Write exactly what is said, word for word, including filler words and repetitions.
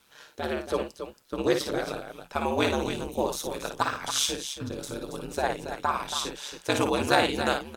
但是总总总归起来呢，他们未能赢过所谓的大势，这个所谓的文在寅的大势。再说文在寅呢，